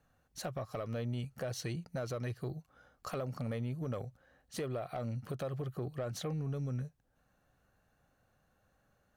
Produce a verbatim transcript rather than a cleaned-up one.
साफा खालामनायनि गासै नाजानायखौ खालामखांनायनि उनाव जेब्ला आं फोथारफोरखौ रानस्राव नुनो मोनो